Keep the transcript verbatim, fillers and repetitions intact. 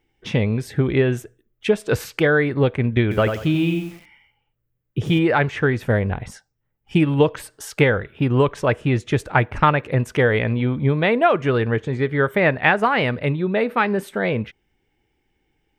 Chings, who is just a scary looking dude. Like, like he, he, I'm sure he's very nice. He looks scary. He looks like he is just iconic and scary. And you, you may know Julian Richings if you're a fan, as I am, and you may find this strange.